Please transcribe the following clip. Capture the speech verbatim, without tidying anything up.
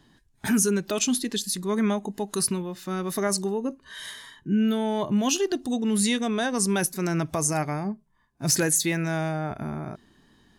За неточностите ще си говорим малко по-късно в, в разговорът, но може ли да прогнозираме разместване на пазара вследствие на